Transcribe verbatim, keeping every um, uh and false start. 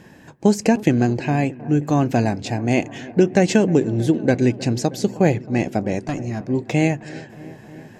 Podcast về mang thai, nuôi con và làm cha mẹ được tài trợ bởi ứng dụng đặt lịch chăm sóc sức khỏe mẹ và bé tại nhà Bluecare.